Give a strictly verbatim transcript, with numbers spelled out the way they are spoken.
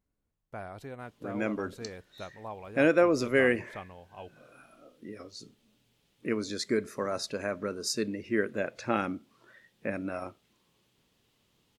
pääasia näyttää olevan se, että laulaja and that was a very, sanoo auki. Uh, yeah, it was, it was just good for us to have Brother Sidney here at that time. And uh,